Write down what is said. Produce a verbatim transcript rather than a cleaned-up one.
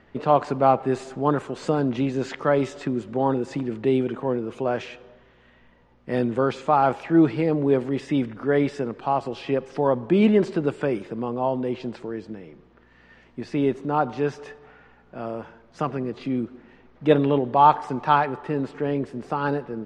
He talks about this wonderful Son, Jesus Christ, who was born of the seed of David according to the flesh. And verse five, through him we have received grace and apostleship for obedience to the faith among all nations for his name. You see, it's not just uh, something that you get in a little box and tie it with ten strings and sign it and